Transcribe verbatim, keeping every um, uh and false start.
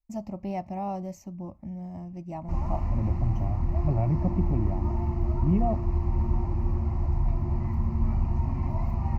Esatropea, però adesso boh, mm, vediamo un po'. Sarebbe fantastico. Allora, ricapitoliamo. Io